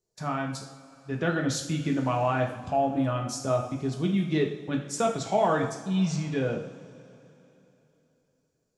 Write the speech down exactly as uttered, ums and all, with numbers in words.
times that they're going to speak into my life and call me on stuff, because when you get, when stuff is hard, it's easy to